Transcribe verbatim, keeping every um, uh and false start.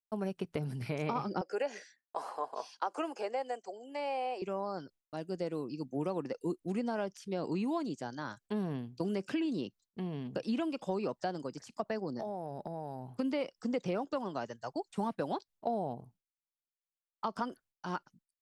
경험을 했기 때문에. 아 아 그래? 아 그럼 걔네는 동네에 이런 말 그대로 이거 뭐라 그래야 돼? 의 우리나라로 치면 의원이잖아. 음. 동네 클리닉. 음. 그러니까 이런 게 거의 없다는 거지, 치과 빼고는. 어, 어. 근데 근데 대형 병원 가야 된다고? 종합병원? 어. 아 강 아